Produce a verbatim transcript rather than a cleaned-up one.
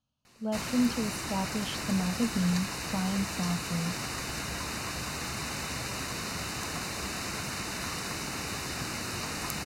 Lesson to establish the magazine Flying Saucers.